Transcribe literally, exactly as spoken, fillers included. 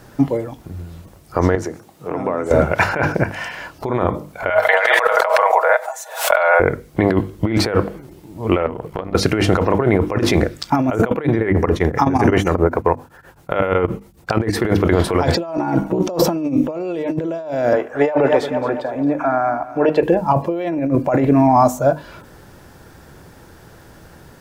போயிடும். அமேசிங், ரொம்ப அழகாக. பூர்ணா, படத்துக்கு அப்புறம் கூட நீங்கள் வீல் சேர் அந்த சிச்சுவேஷனுக்கு அப்புறம் கூட நீங்கள் படிச்சிங்க. அதுக்கப்புறம் இன்ஜினியரிங் படிச்சிங்க. சிச்சுவேஷன் நடந்ததுக்கப்புறம் அந்த எக்ஸ்பீரியன்ஸ் பற்றி கொஞ்சம் சொல்லுங்கள். ஆக்சுவலாக நான் டூ தௌசண்ட் டுவெல் எண்டில் ரீஹாபிலிட்டேஷன் முடித்தேன். இன்ஜி முடிச்சுட்டு அப்போவே எனக்கு எனக்கு படிக்கணும் ஆசை.